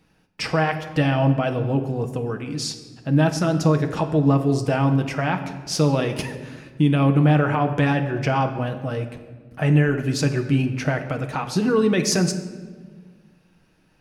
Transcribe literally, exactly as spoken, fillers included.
tracked down by the local authorities. And that's not until like a couple levels down the track. So like, you know, no matter how bad your job went, like I narratively said you're being tracked by the cops. It didn't really make sense